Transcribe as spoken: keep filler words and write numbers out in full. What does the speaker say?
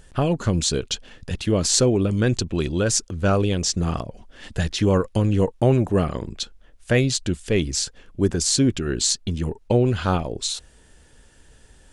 How comes it that you are so lamentably less valiant now, that you are on your own ground, face to face with the suitors in your own house?